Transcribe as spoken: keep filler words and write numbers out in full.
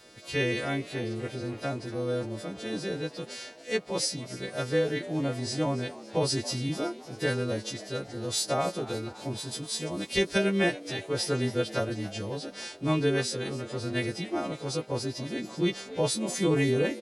che anche il rappresentante del governo francese ha detto è possibile avere una visione positiva della laicità dello Stato, della Costituzione, che permette questa libertà religiosa, non deve essere una cosa negativa ma una cosa positiva in cui possono fiorire